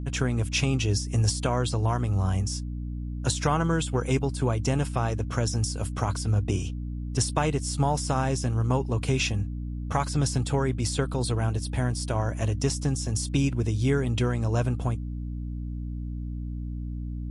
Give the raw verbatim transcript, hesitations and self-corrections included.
monitoring of changes in the star's alarming lines, astronomers were able to identify the presence of Proxima b. Despite its small size and remote location, Proxima Centauri b circles around its parent star at a distance and speed with a year enduring eleven point